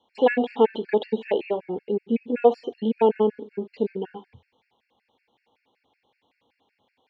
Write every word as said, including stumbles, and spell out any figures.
Das Land fand die Göttenverehrung in Byblos, Libanon und Timna.